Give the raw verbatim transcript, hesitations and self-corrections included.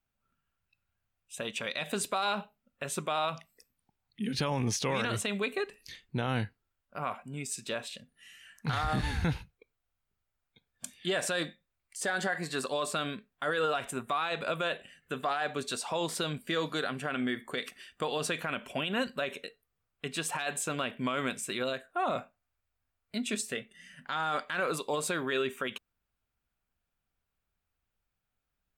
Sancho Effersbar, Essebar. You're telling the story. Have you not seen Wicked? No. Oh, new suggestion. Um, yeah, so soundtrack is just awesome. I really liked the vibe of it. The vibe was just wholesome, feel good. I'm trying to move quick, but also kind of poignant. Like, it, it just had some like moments that you're like, oh, interesting. Uh, and it was also really freaking.